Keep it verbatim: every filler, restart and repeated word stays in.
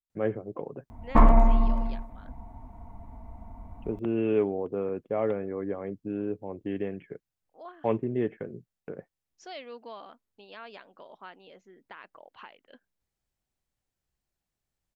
蛮喜欢狗的。那你自己有养吗？就是我的家人有养一只黄金猎犬。哇！黄金猎犬，对。所以如果你要养狗的话，你也是大狗派的。